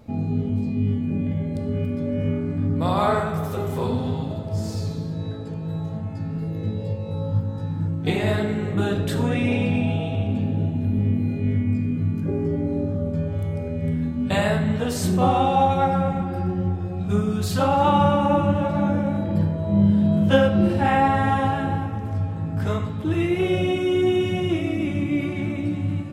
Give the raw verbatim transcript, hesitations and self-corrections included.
Mark the folds in between, and the spark whose arc the path complete.